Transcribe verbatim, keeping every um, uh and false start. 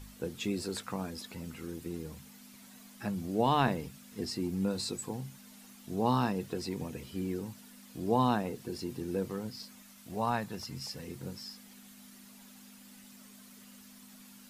that Jesus Christ came to reveal. And why is he merciful? Why does he want to heal? Why does he deliver us? Why does he save us?